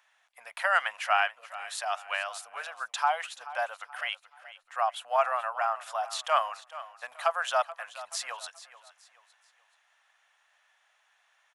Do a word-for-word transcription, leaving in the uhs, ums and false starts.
In the Curraman tribe of New South Wales, the wizard retires to the bed of a creek, drops water on a round flat stone, then covers up and conceals it.